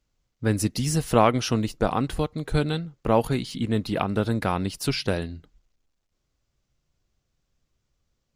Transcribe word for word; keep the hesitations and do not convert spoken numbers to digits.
Wenn Sie diese Fragen schon nicht beantworten können, brauche ich Ihnen die anderen gar nicht zu stellen.